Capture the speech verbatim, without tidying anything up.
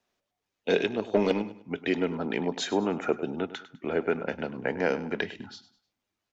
Erinnerungen, mit denen man Emotionen verbindet, bleiben eine Menge im Gedächtnis.